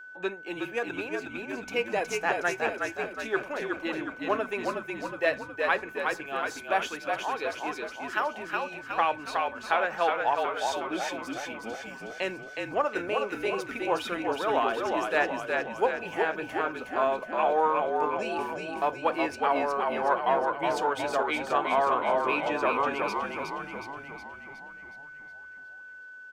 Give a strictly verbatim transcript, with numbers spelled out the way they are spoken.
Then, and if you have the means, you can take that step. And I think, and I think to your point, one of the things, one of the things that I've been focusing on, especially since August, is how to be problem solvers, how to help offer solutions. And and one of the main things people are starting to realize is that is that what we have in terms of our belief of what is our our our resources, our income, our our wages, our earnings.